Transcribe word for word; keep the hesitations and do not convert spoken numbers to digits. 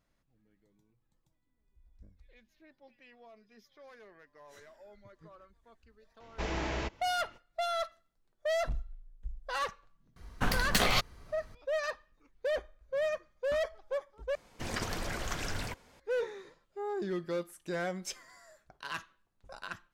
Oh my god. It's triple T one destroyer Regalia. Oh my god, I'm fucking retarded. You got scammed.